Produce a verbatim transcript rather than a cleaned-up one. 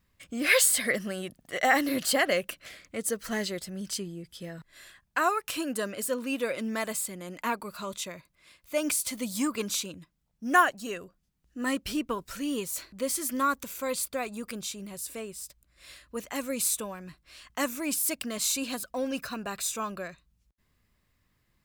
You're certainly energetic. It's a pleasure to meet you, Yukio. Our kingdom is a leader in medicine and agriculture, thanks to the Yugen-shin. Not you! My people, please. This is not the first threat Yugen-shin has faced. With every storm, every sickness, she has only come back stronger.